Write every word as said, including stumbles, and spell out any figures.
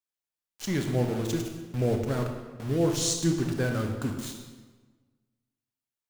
She is more malicious, more proud, more stupid than a goose.